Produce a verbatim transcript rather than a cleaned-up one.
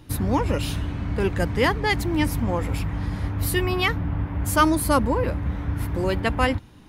Сможешь? Только ты отдать мне сможешь. Всю меня? Саму собою? Вплоть до пальца.